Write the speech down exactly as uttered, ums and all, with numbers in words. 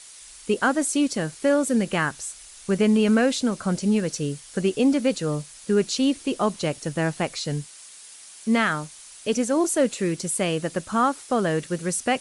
The other suitor fills in the gaps within the emotional continuity for the individual who achieved the object of their affection. Now, it is also true to say that the path followed with respect